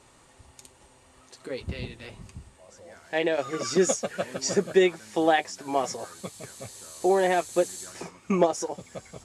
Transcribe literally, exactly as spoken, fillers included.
It's a great day today. I know, it's just, just a big flexed muscle. Four and a half foot muscle.